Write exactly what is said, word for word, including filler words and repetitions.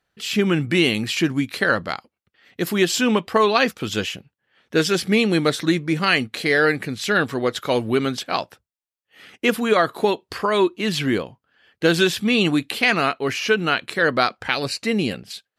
Which human beings should we care about? If we assume a pro-life position, does this mean we must leave behind care and concern for what's called women's health? If we are, quote, pro-Israel, does this mean we cannot or should not care about Palestinians?